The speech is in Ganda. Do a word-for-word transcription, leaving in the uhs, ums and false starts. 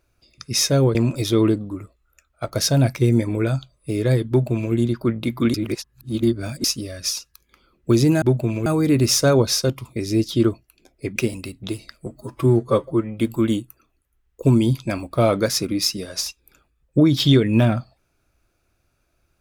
Essaawa emu ez'olweggulo, akasana keememula era ebbugumu liri ku ddiguli iriba Celsius. We zinaabbugumu naaweerera essaawa ssatu ez'ekiro ebikendedde okutuuka ku ddiguli kkumi na mukaaga Celsius. Wiiki yonna